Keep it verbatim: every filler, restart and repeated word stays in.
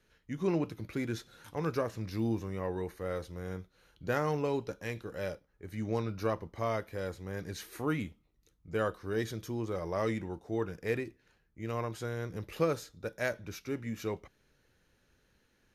You cooling with the completest. I want to drop some jewels on y'all real fast, man. Download the Anchor app if you want to drop a podcast, man. It's free. There are creation tools that allow you to record and edit. You know what I'm saying? And plus, the app distributes your